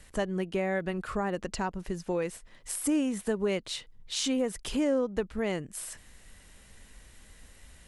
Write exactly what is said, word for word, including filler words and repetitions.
Suddenly Garabin cried at the top of his voice, "Seize the witch! She has killed the prince!"